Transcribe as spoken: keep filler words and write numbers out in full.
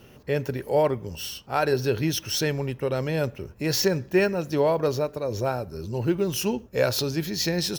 entre órgãos, áreas de risco sem monitoramento e centenas de obras atrasadas. No Rio Grande do Sul, essas deficiências